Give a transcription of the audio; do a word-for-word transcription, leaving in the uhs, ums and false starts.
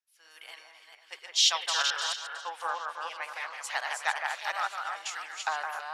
food and put shelter over me and my family's head. I've got a cat on the tree.